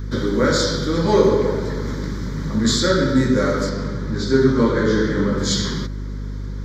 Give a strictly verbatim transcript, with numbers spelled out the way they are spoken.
to the West, to the whole of the planet. And we certainly need that in this difficult age of human history.